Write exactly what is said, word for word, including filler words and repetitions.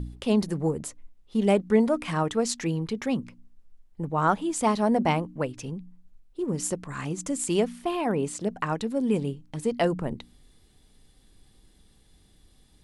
came to the woods, he led Brindle Cow to a stream to drink. And while he sat on the bank waiting, he was surprised to see a fairy slip out of a lily as it opened.